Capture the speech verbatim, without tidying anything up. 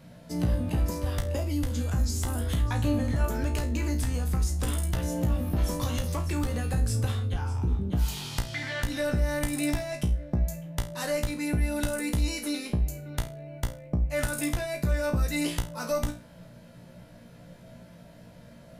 Baby, would you answer? I give you love, make I give it to you faster. Cause you fucking with a gangster. You know they really make I dey keep it real, Lori Titi. Ain't nothing fake on your body. I go put